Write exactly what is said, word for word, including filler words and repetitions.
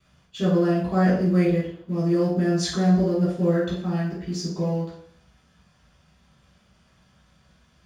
Chauvelin quietly waited while the old man scrambled on the floor to find the piece of gold.